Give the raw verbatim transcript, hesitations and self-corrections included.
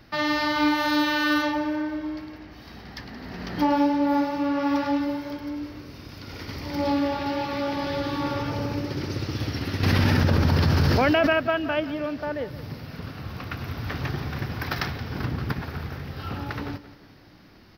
Honda weapon बाईस zero उनतालीस।